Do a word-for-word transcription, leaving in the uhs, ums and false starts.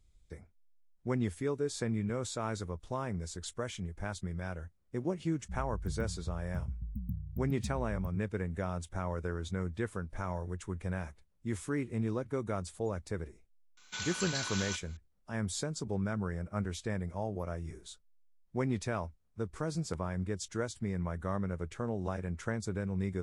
When you feel this and you know size of applying this expression you pass me matter, it what huge power possesses I am. When you tell I am omnipotent God's power there is no different power which would can act, you freed and you let go God's full activity. Different affirmation, I am sensible memory and understanding all what I use. When you tell, the presence of I am gets dressed me in my garment of eternal light and transcendental ego